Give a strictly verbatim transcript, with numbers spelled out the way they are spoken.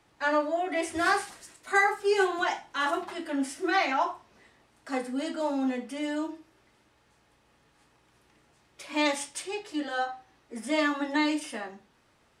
And I wore this nice perfume, what I hope you can smell, because we're going to do testicular examination.